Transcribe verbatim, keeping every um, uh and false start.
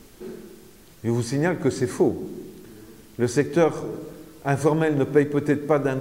Je vous signale que c'est faux. Le secteur informel ne paye peut-être pas d'impôts